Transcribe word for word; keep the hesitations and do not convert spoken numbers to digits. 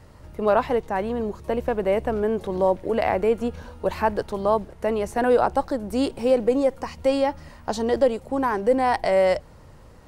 في مراحل التعليم المختلفة بداية من طلاب أولى إعدادي ولحد طلاب تانية ثانوي، وأعتقد دي هي البنية التحتية عشان نقدر يكون عندنا